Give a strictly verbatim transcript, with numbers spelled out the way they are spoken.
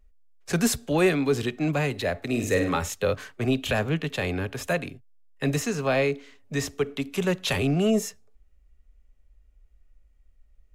So this poem was written by a Japanese Zen master when he traveled to China to study. And this is why this particular Chinese